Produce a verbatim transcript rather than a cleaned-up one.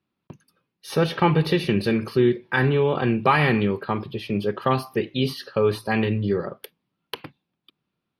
Such competitions include annual and biannual competitions across the East Coast and in Europe.